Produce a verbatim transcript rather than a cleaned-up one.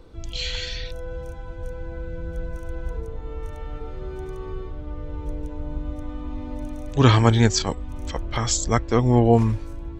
Oder haben wir den jetzt ver verpasst? Lag der irgendwo rum?